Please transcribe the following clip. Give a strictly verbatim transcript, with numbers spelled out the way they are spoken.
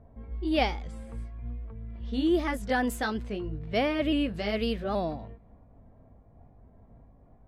Yes. He has done something very, very wrong.